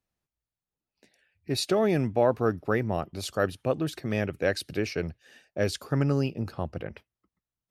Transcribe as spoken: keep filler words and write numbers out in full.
Historian Barbara Graymont describes Butler's command of the expedition as criminally incompetent.